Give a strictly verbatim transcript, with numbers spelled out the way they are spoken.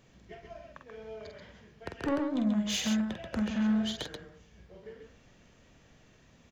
пополни мой счет пожалуйста